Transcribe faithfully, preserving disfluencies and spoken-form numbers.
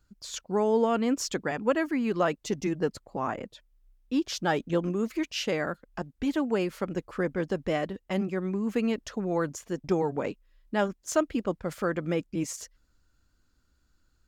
scroll on Instagram, whatever you like to do that's quiet. Each night, you'll move your chair a bit away from the crib or the bed, and you're moving it towards the doorway. Now, some people prefer to make these